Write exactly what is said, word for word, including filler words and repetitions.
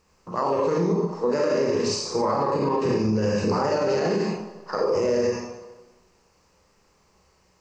عمل قمه وجاب ايفرست، هو عمل قمه في العالم يعني